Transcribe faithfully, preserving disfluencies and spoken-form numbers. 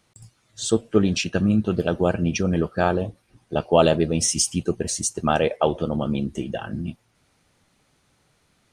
Sotto l'incitamento della guarnigione locale, la quale aveva insistito per sistemare autonomamente i danni.